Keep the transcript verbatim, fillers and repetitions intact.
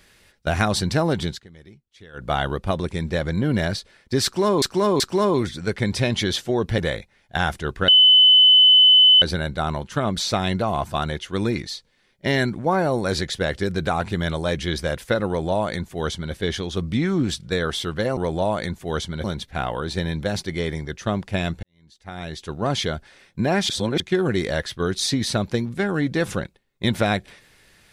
The House Intelligence Committee, chaired by Republican Devin Nunes, disclosed, closed, closed the contentious four payday after President Donald Trump signed off on its release. And while, as expected, the document alleges that federal law enforcement officials abused their surveillance law enforcement powers in investigating the Trump campaign's ties to Russia, national security experts see something very different. In fact,